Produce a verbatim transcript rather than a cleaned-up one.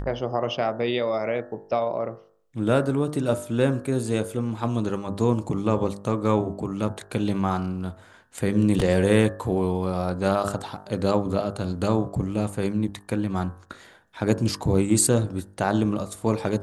فيها شهرة شعبية وعراك وبتاع وقرف. لا دلوقتي الافلام كده زي افلام محمد رمضان كلها بلطجة وكلها بتتكلم عن، فاهمني، العراك وده اخد حق ده وده قتل ده، وكلها فاهمني بتتكلم عن حاجات مش كويسة، بتتعلم الاطفال حاجات